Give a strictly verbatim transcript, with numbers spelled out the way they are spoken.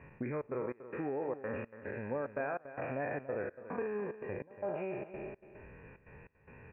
We hope it'll be a tool where you can learn about and connect other technology